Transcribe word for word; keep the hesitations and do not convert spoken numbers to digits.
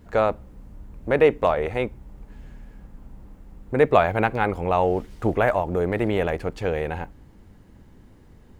ก็ไม่ได้ปล่อยให้ไม่ได้ปล่อยให้พนักงานของเราถูกไล่ออกโดยไม่ได้มีอะไรชดเชยนะฮะ